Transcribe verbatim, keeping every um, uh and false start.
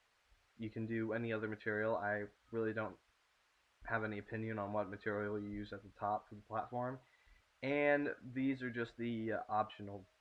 you can do any other material. I really don't have any opinion on what material you use at the top for the platform. And these are just the uh, optional